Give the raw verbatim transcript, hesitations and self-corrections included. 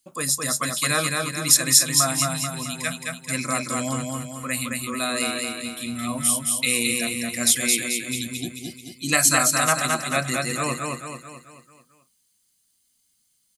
pues ya cualquiera quiera utilizar esa imagen icónica del ratón, por ejemplo la de Mickey Mouse, eh, también el caso de Winnie Pooh, y las adaptan a películas de terror.